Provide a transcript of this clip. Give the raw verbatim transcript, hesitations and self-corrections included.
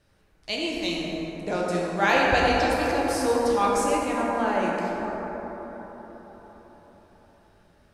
anything they'll do, right? But it just becomes so toxic, and I'm like,